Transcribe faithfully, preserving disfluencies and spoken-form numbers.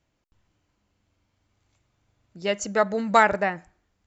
я тебя бумбарда